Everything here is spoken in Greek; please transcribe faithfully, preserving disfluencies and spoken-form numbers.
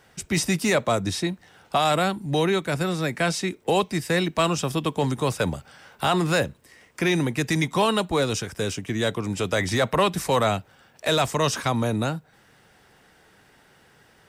Πιστική απάντηση. Άρα μπορεί ο καθένας να εικάσει ό,τι θέλει πάνω σε αυτό το κομβικό θέμα. Αν δεν κρίνουμε και την εικόνα που έδωσε χθες ο Κυριάκος Μητσοτάκης για πρώτη φορά ελαφρώς χαμένα,